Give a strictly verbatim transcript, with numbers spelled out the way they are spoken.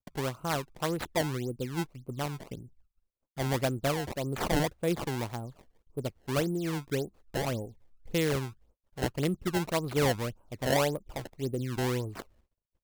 to a height corresponding with the roof of the mansion, and was embellished on the side facing the house with a flamingly gilt dial, peering like an impudent observer at all that passed within doors.